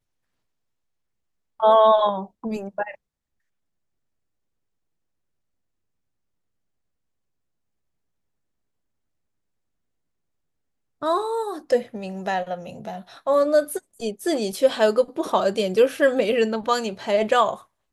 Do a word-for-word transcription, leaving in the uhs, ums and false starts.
哦，明白。哦，对，明白了，明白了。哦，那自己自己去还有个不好的点，就是没人能帮你拍照。